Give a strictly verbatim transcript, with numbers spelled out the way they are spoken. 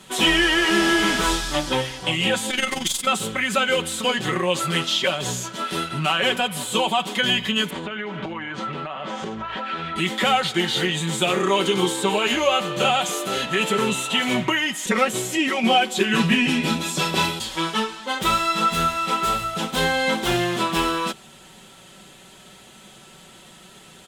Если Русь нас призовет в свой грозный час, на этот зов откликнется любой из нас, и каждый жизнь за родину свою отдаст, ведь русским быть, Россию мать любить.